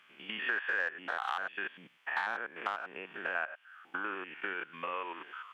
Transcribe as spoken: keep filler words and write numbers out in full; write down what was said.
he just said, yeah, I just haven't gotten into that really good mode